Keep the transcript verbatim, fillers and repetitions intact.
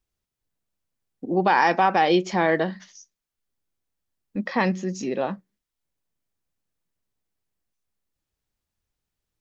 五百、八百、一千儿的，你看自己了。